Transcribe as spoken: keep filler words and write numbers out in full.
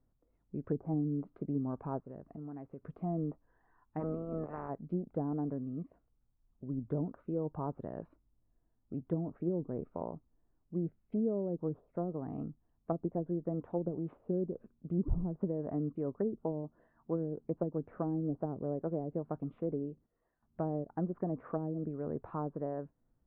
We pretend to be more positive. And when I say pretend, I mean that deep down underneath, we don't feel positive. We don't feel grateful. We feel like we're struggling, but because we've been told that we should be positive and feel grateful, we're it's like we're trying this out. We're like, okay, I feel fucking shitty, but I'm just going to try and be really positive